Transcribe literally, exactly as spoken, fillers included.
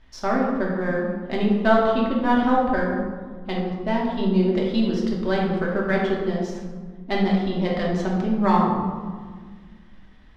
sorry for her, and he felt he could not help her, and with that he knew that he was to blame for her wretchedness, and that he had done something wrong.